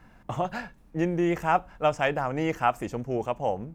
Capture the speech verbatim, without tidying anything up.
อ๋อยินดีครับเราใช้ดาวนี่ครับสีชมพูครับผม